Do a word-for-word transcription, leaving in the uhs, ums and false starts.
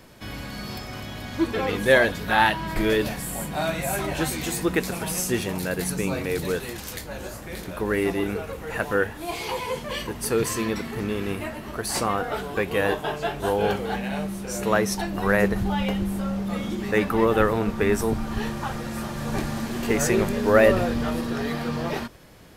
I mean, they're that good. Just just look at the precision that it's being made with. The grating pepper, the toasting of the panini, croissant, baguette, roll, sliced bread. They grow their own basil, casing of bread.